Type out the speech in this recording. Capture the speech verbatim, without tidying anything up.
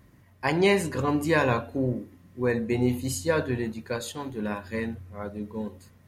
Agnès grandit à la cour, où elle bénéficia de l'éducation de la reine Radegonde.